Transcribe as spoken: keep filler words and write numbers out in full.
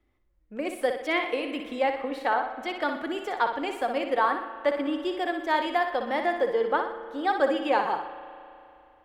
में सच्चैं एह् दिक्खियै खुश हा जे कंपनी च अपने समें दरान तकनीकी कर्मचारी दा कम्मै दा तजुर्बा कि'यां बधी गेआ हा।